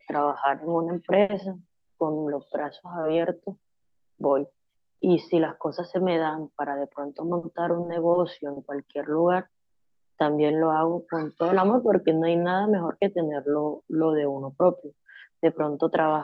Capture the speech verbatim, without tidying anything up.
trabajar en una empresa con los brazos abiertos, voy. Y si las cosas se me dan para de pronto montar un negocio en cualquier lugar, también lo hago con todo el amor, porque no hay nada mejor que tenerlo lo de uno propio. De pronto trabajar